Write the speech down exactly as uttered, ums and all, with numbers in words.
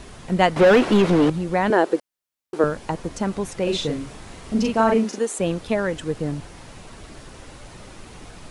And that very evening he ran up against at the Temple station, and he got into the same carriage with him.